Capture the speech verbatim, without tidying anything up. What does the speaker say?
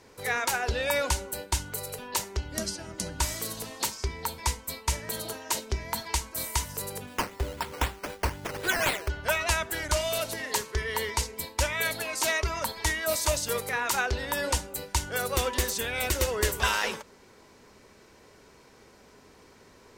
Valeu! Essa mulher ela virou de vez, tá pensando que eu sou seu cavalinho. Eu vou dizendo e vai.